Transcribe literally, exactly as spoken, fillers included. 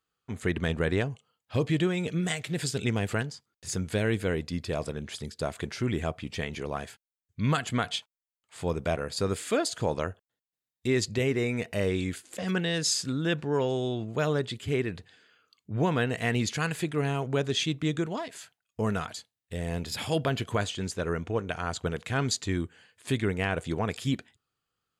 From Freedomain Radio. Hope you're doing magnificently, my friends. Some very, very detailed and interesting stuff can truly help you change your life. Much, much for the better. So the first caller is dating a feminist, liberal, well-educated woman, and he's trying to figure out whether she'd be a good wife or not. And there's a whole bunch of questions that are important to ask when it comes to figuring out if you want to keep